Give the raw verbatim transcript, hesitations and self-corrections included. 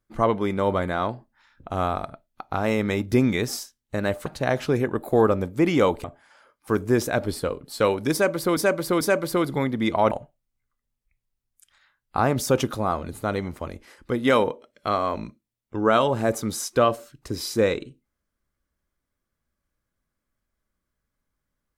probably know by now, uh, I am a dingus, and I forgot to actually hit record on the video for this episode. So this episode, this episode, this episode is going to be audio. I am such a clown. It's not even funny. But yo, um, Rel had some stuff to say.